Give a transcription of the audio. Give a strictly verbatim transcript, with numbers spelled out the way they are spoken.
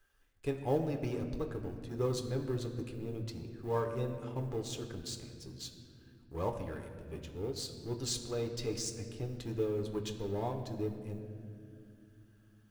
can only be applicable to those members of the community who are in humble circumstances. Wealthier individuals will display tastes akin to those which belong to them in